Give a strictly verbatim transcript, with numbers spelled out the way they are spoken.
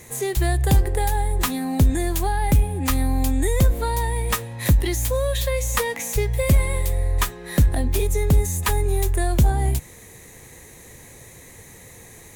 Тебя тогда не унывай, не унывай, прислушайся к себе, обиде места не давай.